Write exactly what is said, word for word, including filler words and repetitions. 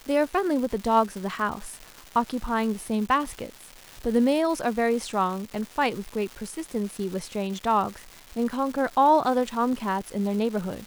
They are friendly with the dogs of the house, occupying the same baskets, but the males are very strong and fight with great persistency with strange dogs, and conquer all other tomcats in their neighborhood.